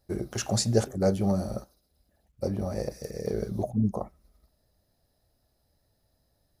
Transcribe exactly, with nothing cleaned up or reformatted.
que, que je considère que l'avion euh, l'avion est, est beaucoup mieux, quoi.